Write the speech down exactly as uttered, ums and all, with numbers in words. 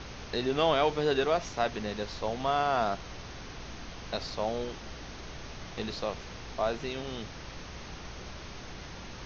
Ele não é o verdadeiro wasabi, né? Ele é só uma... É só um... Eles só fazem um...